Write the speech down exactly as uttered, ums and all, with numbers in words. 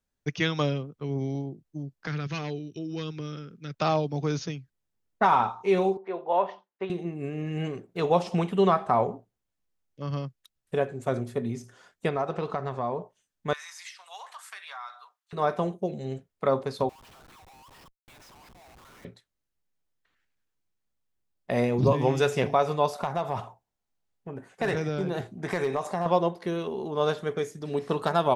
Que ama o, o carnaval ou ama Natal, uma coisa assim. Tá, eu, eu gosto. Tem, hum, eu gosto muito do Natal. Aham. Feriado que me faz muito feliz. Tinha nada pelo carnaval. Mas existe um outro feriado que não é tão comum para o pessoal. É, o no- vamos dizer Sim, assim, é quase o nosso carnaval. Quer é dizer, verdade. né, quer dizer, nosso carnaval não, porque o Nordeste é conhecido muito pelo carnaval.